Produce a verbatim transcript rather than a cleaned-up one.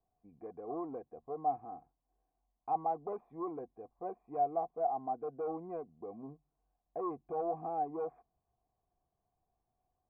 si geɖewo le teƒe ma hã. Amagbe siwo le teƒe sia la ƒe amadedewo nye gbemu eye tɔwo hã yɔ